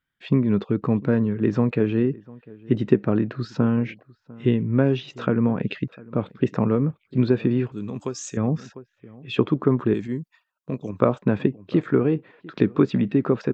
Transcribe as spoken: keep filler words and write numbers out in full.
Film de notre campagne Les Encagés, édité par Les Douze Singes et magistralement écrite par Tristan Lhomme, qui nous a fait vivre de nombreuses séances. Et surtout, comme vous l'avez vu, mon comparte n'a fait qu'effleurer toutes les possibilités qu'offre cette